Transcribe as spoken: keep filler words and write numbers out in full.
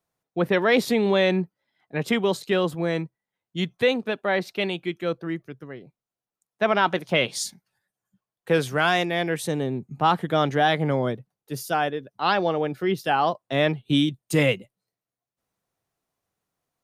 with a racing win and a two-wheel skills win, you'd think that Bryce Kenny could go three for three. That would not be the case, because Ryan Anderson and Bakugan Dragonoid decided, I want to win freestyle, and he did.